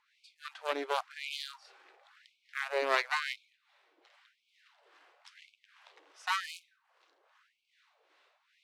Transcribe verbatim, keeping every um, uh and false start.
twenty bucks, anything like that. Sorry.